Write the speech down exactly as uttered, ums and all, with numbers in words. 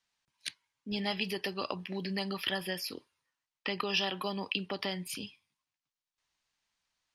Nienawidzę tego obłudnego frazesu, tego żargonu impotencji.